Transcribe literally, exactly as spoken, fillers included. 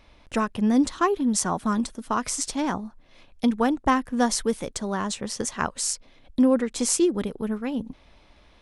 Draken then tied himself onto the fox's tail, and went back thus with it to Lazarus's house, in order to see what it would arrange.